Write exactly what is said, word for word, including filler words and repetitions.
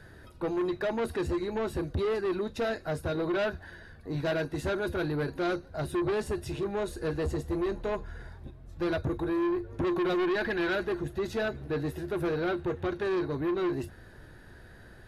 Comunicamos que seguimos en pie de lucha hasta lograr y garantizar nuestra libertad. A su vez exigimos el desistimiento de la Procuraduría General de Justicia del Distrito Federal por parte del gobierno del distrito.